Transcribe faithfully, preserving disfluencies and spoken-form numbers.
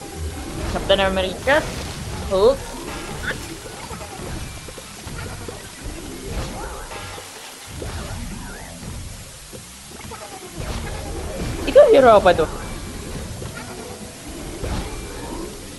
Captain America, Hulk. Itu hero apa tuh?